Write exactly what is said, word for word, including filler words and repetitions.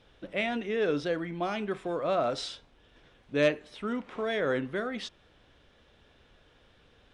and is a reminder for us that through prayer and very